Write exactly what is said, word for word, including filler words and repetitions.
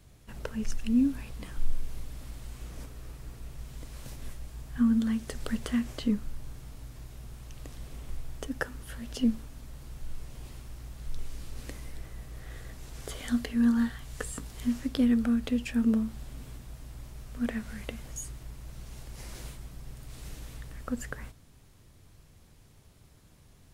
a place for you right now. I would like to protect you, to comfort you, to help you relax and forget about your trouble, whatever it is. That goes great.